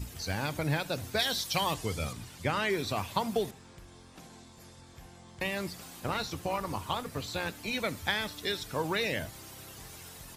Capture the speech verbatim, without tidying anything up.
Zapp and had the best talk with him. Guy is a humble fans, and I support him one hundred percent even past his career.